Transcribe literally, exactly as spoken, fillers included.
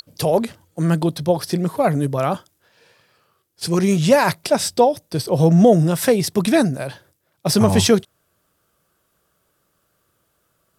tag, om man går tillbaka till mig själv nu bara, så var det ju en jäkla status att ha många Facebook-vänner. Alltså man ja. försökte